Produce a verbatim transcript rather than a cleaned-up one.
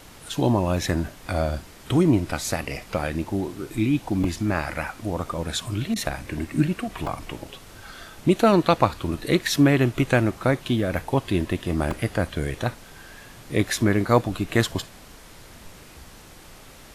suomalaisen ää, toimintasäde tai niin kuin liikkumismäärä vuorokaudessa on lisääntynyt, yli tuplaantunut. Mitä on tapahtunut? Eikö meidän pitänyt kaikki jäädä kotiin tekemään etätöitä? Eikö meidän kaupunkikeskusta